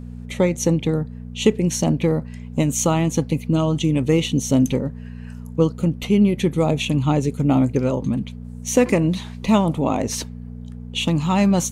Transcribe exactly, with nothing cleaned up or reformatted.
Trade Center, Shipping Center, and Science and Technology Innovation Center will continue to drive Shanghai's economic development. Second, talent-wise, Shanghai must